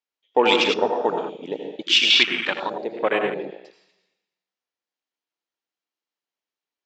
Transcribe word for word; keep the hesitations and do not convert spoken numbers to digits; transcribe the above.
pollice opponibile e cinque dita contemporaneamente.